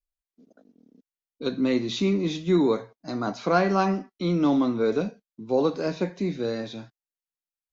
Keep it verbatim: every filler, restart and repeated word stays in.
It medisyn is djoer en moat frij lang ynnommen wurde wol it effektyf wêze.